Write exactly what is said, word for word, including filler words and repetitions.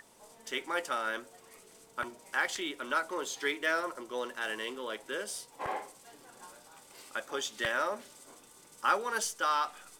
take my time. I'm actually, I'm not going straight down, I'm going at an angle like this. I push down. I want to stop